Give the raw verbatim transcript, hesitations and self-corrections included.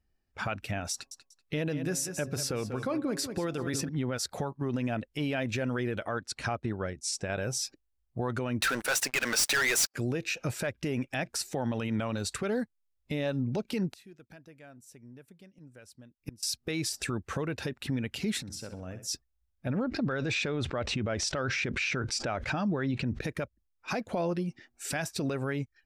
podcast. And in, and this, in this episode, episode, we're going to explore the recent U S court ruling on A I-generated art's copyright status. We're going to investigate a mysterious glitch affecting X, formerly known as Twitter, and look into the Pentagon's significant investment in space through prototype communication satellites. And remember, this show is brought to you by starship shirts dot com, where you can pick up high-quality, fast delivery,